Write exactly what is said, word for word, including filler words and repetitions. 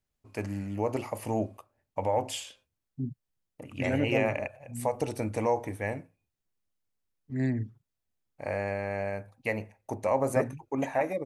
كنت الواد الحفروك، ما بقعدش. يعني جامد هي أوي. فترة انطلاقي، فاهم. امم. آه يعني كنت اه طب بذاكر كل حاجة.